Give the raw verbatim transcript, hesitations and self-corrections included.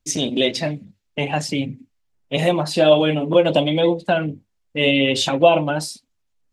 Sí, le echan, es así, es demasiado bueno. Bueno, también me gustan eh, shawarmas.